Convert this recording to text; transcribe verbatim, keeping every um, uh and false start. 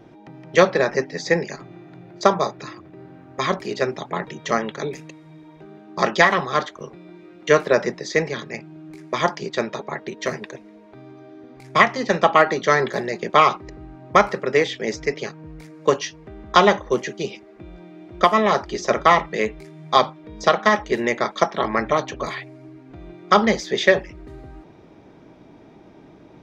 ज्योतिरादित्य सिंधिया संभवतः Bharatiya Janata party join कर लेंगे और ग्यारह मार्च को ज्योतिरादित्य सिंधिया ने भारतीय जनता पार्टी ज्वाइन कर ली। भारतीय जनता पार्टी ज्वाइन करने के बाद मध्य प्रदेश में स्थितियां कुछ अलग हो चुकी हैं। कमलनाथ की सरकार पे अब सरकार गिरने का खतरा मंडरा चुका है। हमने इस विषय में